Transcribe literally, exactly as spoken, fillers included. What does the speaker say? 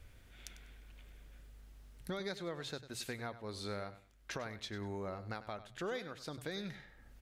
Well, I guess whoever set this thing up was uh, trying to uh, map out the terrain or something.